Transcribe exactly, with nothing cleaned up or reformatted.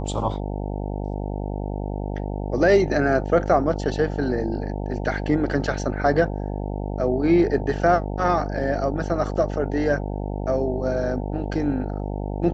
بصراحة. والله انا اتفرجت على الماتش، شايف ال- ال- التحكيم ما كانش احسن حاجه، او ايه الدفاع، آه، او مثلا اخطاء فرديه، او آه، ممكن